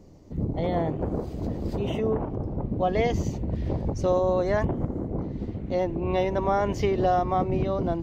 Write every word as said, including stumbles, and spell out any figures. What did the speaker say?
Ayan, tissue, wales. So, yan. And ngayon naman sila Mami Yo